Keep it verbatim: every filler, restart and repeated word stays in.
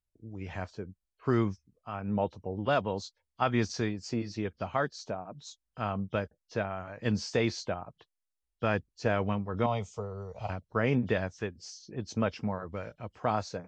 we have to prove on multiple levels. Obviously, it's easy if the heart stops, um, but uh, and stays stopped. But uh, when we're going for uh, brain death, it's it's much more of a, a process.